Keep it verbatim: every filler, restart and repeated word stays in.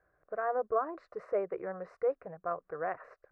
but I'm obliged to say that you're mistaken about the rest.